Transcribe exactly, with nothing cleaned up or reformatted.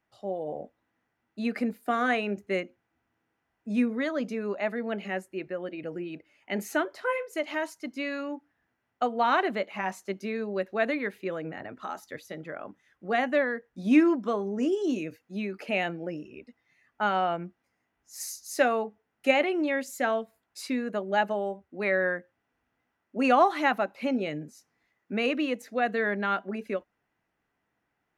whole, you can find that you really do, everyone has the ability to lead. And sometimes it has to do, a lot of it has to do with whether you're feeling that imposter syndrome, whether you believe you can lead. Um, so getting yourself to the level where we all have opinions, maybe it's whether or not we feel